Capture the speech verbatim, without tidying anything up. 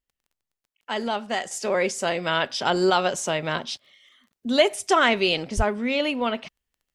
I love that story so much. I love it so much. Let's dive in because I really want to